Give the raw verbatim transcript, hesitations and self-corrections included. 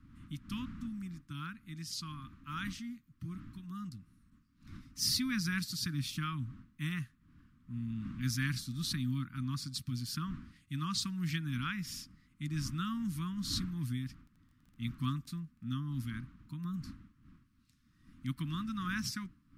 E todo militar, ele só age por comando. Se o exército celestial é um exército do Senhor à nossa disposição, e nós somos generais, eles não vão se mover enquanto não houver comando. E o comando não é se